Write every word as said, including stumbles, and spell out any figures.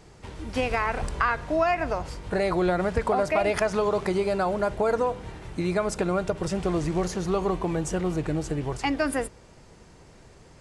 llegar a acuerdos. Regularmente con okay. las parejas logro que lleguen a un acuerdo y digamos que el noventa por ciento de los divorcios logro convencerlos de que no se divorcien. Entonces,